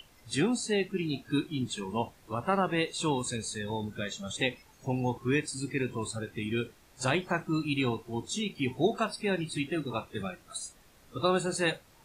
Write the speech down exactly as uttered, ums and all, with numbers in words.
純正クリニック院長の渡辺翔先生をお迎えしまして、今後増え続けるとされている在宅医療と地域包括ケアについて伺ってまいります。渡辺先生、